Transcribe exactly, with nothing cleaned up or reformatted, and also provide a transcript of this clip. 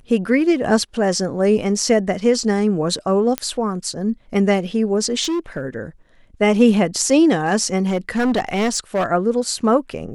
He greeted us pleasantly and said that his name was Olaf Swanson and that he was a sheep herder, that he had seen us and had come to ask for a little smoking